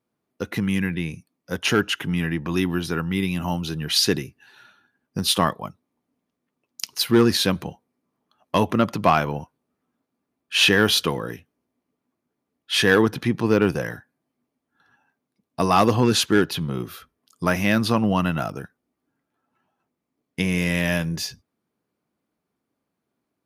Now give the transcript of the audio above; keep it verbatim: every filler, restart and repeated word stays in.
a community, a church community, believers that are meeting in homes in your city, then start one. It's really simple. Open up the Bible, share a story, share with the people that are there, allow the Holy Spirit to move, lay hands on one another, and